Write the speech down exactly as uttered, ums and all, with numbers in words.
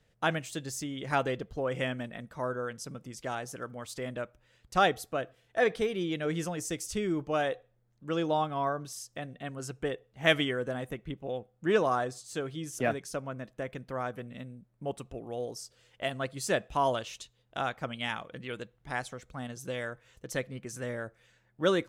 I'm interested to see how they deploy him and, and Carter and some of these guys that are more stand-up types. But Evan Katie, you know, he's only six two, but really long arms and, and was a bit heavier than I think people realized. So he's, yeah. I think, someone that, that can thrive in, in multiple roles. And like you said, polished uh, coming out. And, you know, the pass rush plan is there. The technique is there. Really